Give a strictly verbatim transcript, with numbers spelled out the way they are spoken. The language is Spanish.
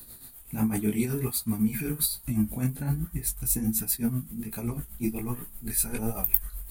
La mayoría de los mamíferos encuentran esta sensación de calor y dolor desagradable.